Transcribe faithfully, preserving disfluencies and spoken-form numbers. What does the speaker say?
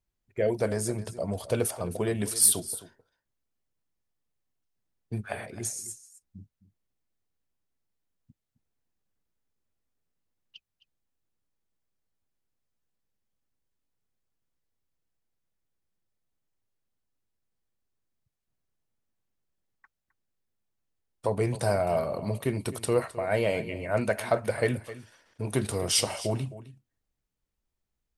الجودة لازم تبقى مختلفة عن كل اللي في السوق. بحيث طب انت ممكن تقترح معايا، يعني عندك حد حلو ممكن ترشحه لي؟